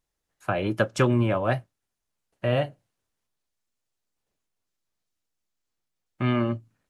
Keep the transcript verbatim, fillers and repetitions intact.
phải tập trung nhiều ấy. Thế. Ừ.